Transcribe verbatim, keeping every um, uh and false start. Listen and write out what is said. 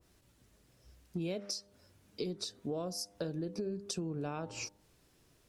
Yet it was a little too large.